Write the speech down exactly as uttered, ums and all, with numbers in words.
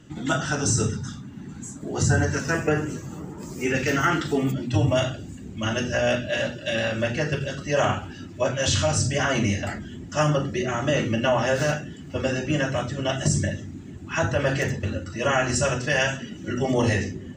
مأخذ الصدق. وسنتثبت إذا كان عندكم أنتم معناتها مكاتب اقتراع وأشخاص بعينها قامت بأعمال من نوع هذا، فماذا بينا تعطيونا أسماء، وحتى مكاتب الاقتراع اللي صارت فيها الأمور هذه.